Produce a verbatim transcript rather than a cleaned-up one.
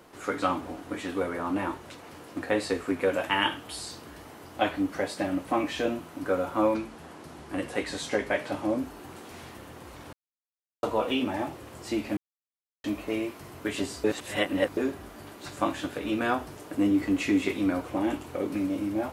for example, which is where we are now. Okay, so if we go to apps, I can press down the function and go to home, and it takes us straight back to home. I've got email, so you can key, which is it's a function for email, and then you can choose your email client for opening your email.